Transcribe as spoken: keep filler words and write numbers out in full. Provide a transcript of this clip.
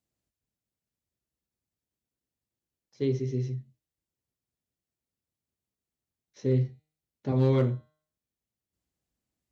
Sí, sí, sí, sí. Sí, está muy bueno.